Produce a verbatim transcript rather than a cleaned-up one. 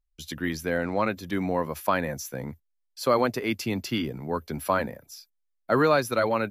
degrees there and wanted to do more of a finance thing, so I went to A T and T and worked in finance. I realized that I wanted